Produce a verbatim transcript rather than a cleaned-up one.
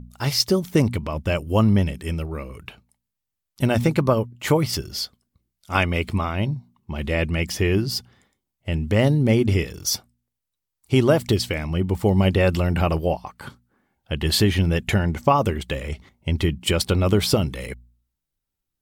I still think about that one minute in the road. And I think about choices. I make mine, my dad makes his, and Ben made his. He left his family before my dad learned how to walk, a decision that turned Father's Day into just another Sunday.